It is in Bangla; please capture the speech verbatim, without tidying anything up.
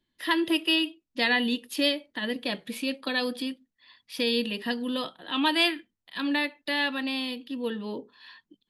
এখান থেকেই যারা লিখছে তাদেরকে অ্যাপ্রিসিয়েট করা উচিত। সেই লেখাগুলো আমাদের, আমরা একটা মানে কি বলবো,